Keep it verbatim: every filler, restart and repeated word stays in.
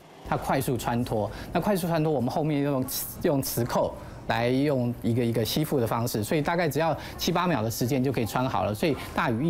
它快速穿脱。那快速穿脱，我们后面用用磁扣来用一个一个吸附的方式，所以大概只要七八秒的时间就可以穿好了。所以大雨